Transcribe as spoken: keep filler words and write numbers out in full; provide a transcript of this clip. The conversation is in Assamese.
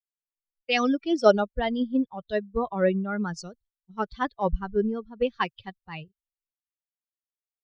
তেওঁলোকে জনপ্ৰাণীহীন অটব্য অৰণ্যৰ মাজত হঠাৎ অভাৱনীয়ভাৱে সাক্ষাৎ পায়